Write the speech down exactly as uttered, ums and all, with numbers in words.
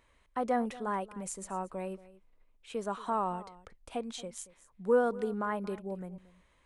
I don't like Missus Hargrave. She is a hard, pretentious, worldly-minded woman,